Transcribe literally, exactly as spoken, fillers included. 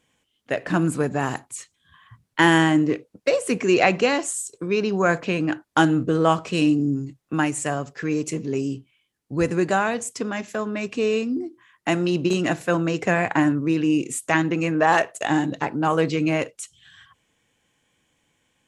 that comes with that. And basically, I guess, really working on blocking myself creatively with regards to my filmmaking and me being a filmmaker and really standing in that and acknowledging it.